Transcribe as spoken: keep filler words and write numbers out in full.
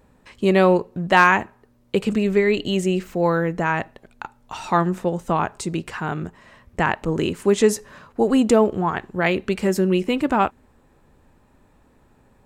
You know, that it can be very easy for that harmful thought to become that belief, which is what we don't want, right? Because when we think about